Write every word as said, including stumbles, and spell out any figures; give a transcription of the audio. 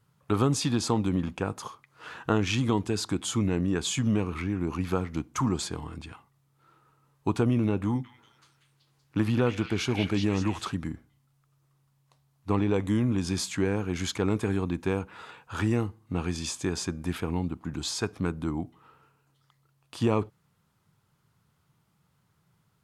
Le vingt-six décembre deux mille quatre, un gigantesque tsunami a submergé le rivage de tout l'océan Indien. Au Tamil Nadu, les villages de pêcheurs ont payé un lourd tribut. Dans les lagunes, les estuaires et jusqu'à l'intérieur des terres, rien n'a résisté à cette déferlante de plus de sept mètres de haut qui a